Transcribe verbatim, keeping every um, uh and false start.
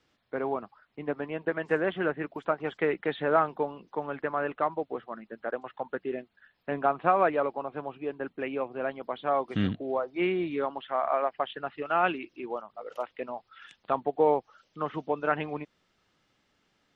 pero bueno, independientemente de eso y las circunstancias que, que se dan con, con el tema del campo, pues bueno, intentaremos competir en, en Ganzaba. Ya lo conocemos bien del playoff del año pasado que mm. se jugó allí, llegamos a, a la fase nacional y, y bueno, la verdad es que no, tampoco nos supondrá ningún